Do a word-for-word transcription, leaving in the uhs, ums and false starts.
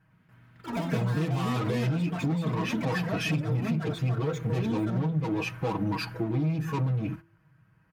També va haver-hi una resposta significativa des del món de l'esport masculí i femení.